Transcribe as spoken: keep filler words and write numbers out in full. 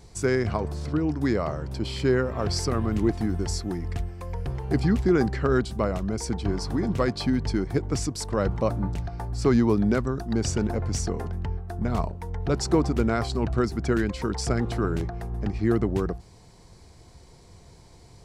Say how thrilled we are to share our sermon with you this week. If you feel encouraged by our messages, we invite you to hit the subscribe button so you will never miss an episode. Now, let's go to the National Presbyterian Church Sanctuary and hear the word of God.